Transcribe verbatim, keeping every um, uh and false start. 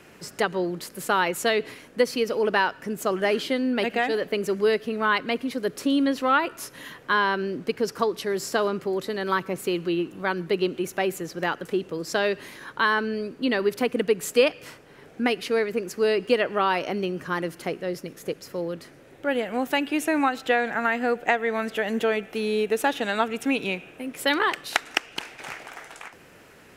doubled the size. So this year's all about consolidation, making okay. sure that things are working right, making sure the team is right, um, because culture is so important. And like I said, we run big empty spaces without the people. So, um, you know, we've taken a big step, make sure everything's work, get it right, and then kind of take those next steps forward. Brilliant. Well, thank you so much, Joan, and I hope everyone's enjoyed the, the session, and lovely to meet you. Thank you so much.